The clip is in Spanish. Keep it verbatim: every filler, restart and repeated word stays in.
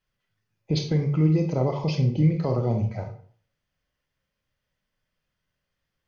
Esto incluye trabajos en química orgánica.